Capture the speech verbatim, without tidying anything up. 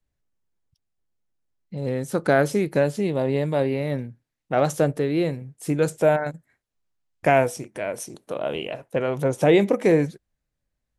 Eso casi, casi, va bien, va bien. Va bastante bien. Sí lo está casi, casi todavía. Pero, pero está bien porque